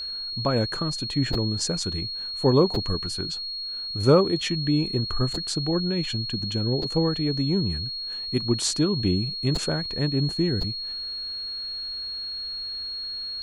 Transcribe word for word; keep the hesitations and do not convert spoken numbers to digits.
by a constitutional necessity for local purposes, though it should be in perfect subordination to the general authority of the Union, it would still be, in fact and in theory,